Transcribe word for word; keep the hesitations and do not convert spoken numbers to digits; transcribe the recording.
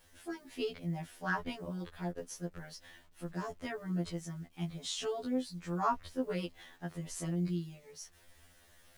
shuffling feet in their flapping old carpet slippers forgot their rheumatism, and his shoulders dropped the weight of their seventy years.